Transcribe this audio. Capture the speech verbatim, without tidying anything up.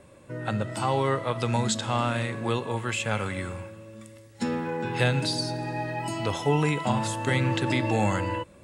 and the power of the Most High will overshadow you. Hence, the holy offspring to be born